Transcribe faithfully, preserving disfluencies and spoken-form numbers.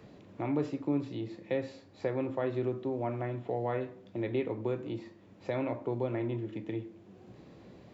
number sequence is S seven five zero two one nine four Y and date of birth is seven October nineteen fifty three